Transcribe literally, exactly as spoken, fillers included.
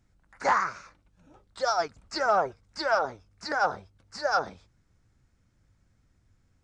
Gah! Die, die, die, die, die.